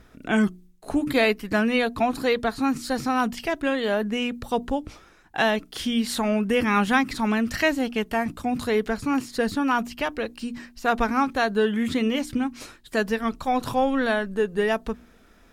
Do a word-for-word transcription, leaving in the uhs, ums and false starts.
un coup qui a été donné contre les personnes en situation de handicap. Là, il y a des propos euh, qui sont dérangeants, qui sont même très inquiétants contre les personnes en situation de handicap, là, qui s'apparentent à de l'eugénisme, là, c'est-à-dire un contrôle de, de la population